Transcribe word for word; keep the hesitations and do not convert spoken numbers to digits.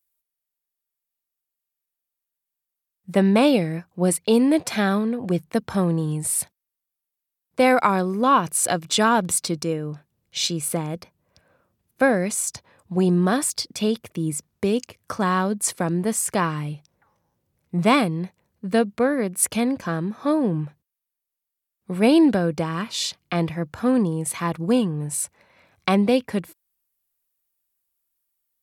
The mayor was in the town with the ponies. "There are lots of jobs to do," she said. "First, we must take these big clouds from the sky. Then the birds can come home." Rainbow Dash and her ponies had wings, and they could